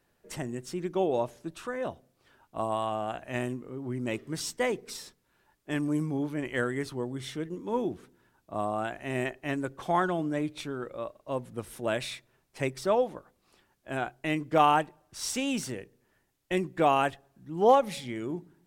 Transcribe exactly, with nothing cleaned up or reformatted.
tendency to go off the trail. Uh, and we make mistakes. And we move in areas where we shouldn't move. Uh, and, and the carnal nature uh, of the flesh takes over. Uh, and God sees it. And God loves you